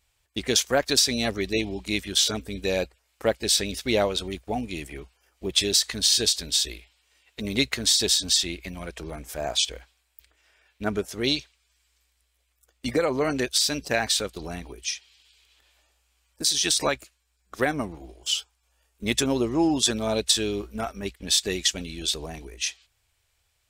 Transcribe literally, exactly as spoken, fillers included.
because practicing every day will give you something that practicing three hours a week won't give you, which is consistency. And you need consistency in order to learn faster. Number three, you got to learn the syntax of the language. This is just like grammar rules. You need to know the rules in order to not make mistakes when you use the language.